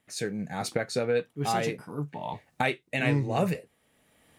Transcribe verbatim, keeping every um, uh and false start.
certain aspects of it. It was such I, a curveball. I and mm-hmm. I love it.